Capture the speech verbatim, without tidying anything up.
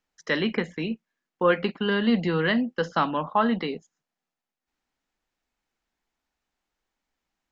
delicacy, particularly during the summer holidays.